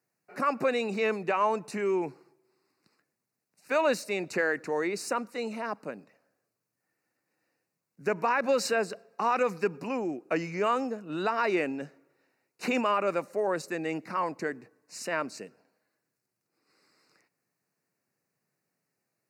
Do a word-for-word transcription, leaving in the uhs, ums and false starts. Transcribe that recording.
accompanying him down to Philistine territory, something happened. The Bible says, out of the blue, a young lion came out of the forest and encountered Samson.